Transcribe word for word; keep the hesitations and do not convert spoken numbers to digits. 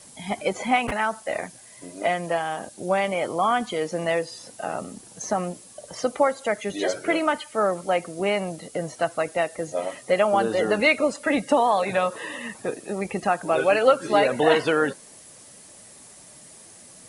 it's hanging out there. Mm-hmm. And uh, when it launches, and there's um, some support structures, yeah, just pretty yeah. much for like wind and stuff like that, because uh, they don't want the, the vehicle's pretty tall. You know, we could talk about blizzard, what it looks like. Yeah, blizzards.